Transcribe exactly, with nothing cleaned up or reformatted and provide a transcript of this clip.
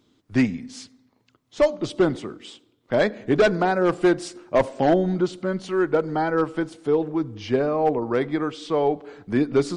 these. Soap dispensers. Okay? It doesn't matter if it's a foam dispenser. It doesn't matter if it's filled with gel or regular soap. This is